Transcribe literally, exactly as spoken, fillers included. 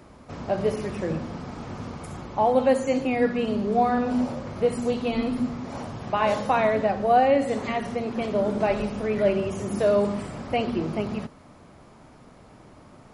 of this retreat. All of us in here being warmed this weekend by a fire that was and has been kindled by you three ladies. And so thank you. Thank you.